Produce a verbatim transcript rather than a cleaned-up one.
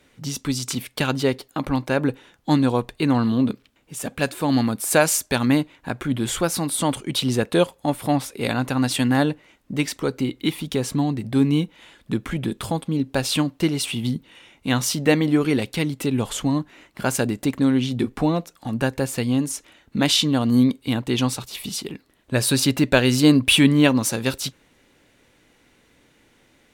dispositif cardiaque implantable en Europe et dans le monde. Et sa plateforme en mode SaaS permet à plus de soixante centres utilisateurs en France et à l'international d'exploiter efficacement des données de plus de trente mille patients télésuivis et ainsi d'améliorer la qualité de leurs soins grâce à des technologies de pointe en data science, machine learning et intelligence artificielle. La société parisienne, pionnière dans sa verticalité